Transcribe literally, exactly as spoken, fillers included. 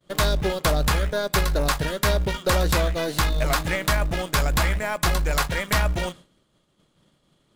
Treme a bunda, ela treme a bunda, ela treme a bunda, ela joga junto. Ela treme a bunda, ela treme a bunda, ela treme a bunda.